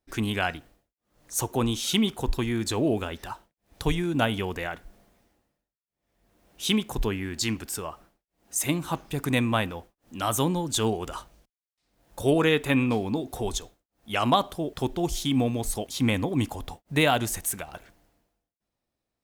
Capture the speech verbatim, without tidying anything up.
国があり、そこに卑弥呼という女王がいたという内容である。卑弥呼という人物はせんはっぴゃくねんまえの謎の女王だ。高麗天皇の皇女、大和ととひももそ姫の御事である説がある。